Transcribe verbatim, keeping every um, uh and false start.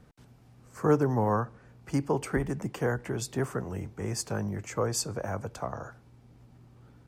Furthermore, people treated the characters differently based on your choice of avatar.